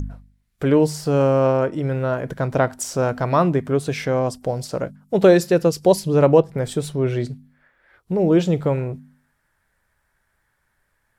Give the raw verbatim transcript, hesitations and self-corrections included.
плюс э, именно это контракт с командой, плюс еще спонсоры. Ну, то есть это способ заработать на всю свою жизнь. Ну, лыжникам